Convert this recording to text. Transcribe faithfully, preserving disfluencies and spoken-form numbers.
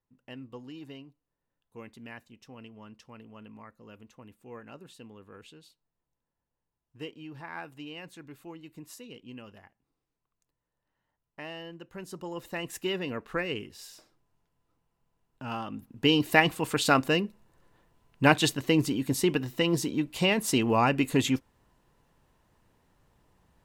and believing, according to Matthew twenty-one twenty-one and Mark eleven twenty-four and other similar verses, that you have the answer before you can see it. You know that. And the principle of thanksgiving or praise. Um, being thankful for something, not just the things that you can see, but the things that you can't see. Why? Because you've